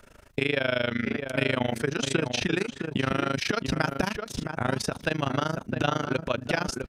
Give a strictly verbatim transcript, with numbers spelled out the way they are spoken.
Et, euh, et on fait juste chiller. Il y a un chat qui m'attaque à un certain moment dans le podcast.